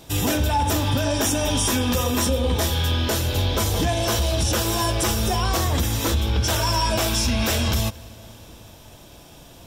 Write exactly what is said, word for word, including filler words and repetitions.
With lots of places to run to. Yeah, she like to die, try and cheat.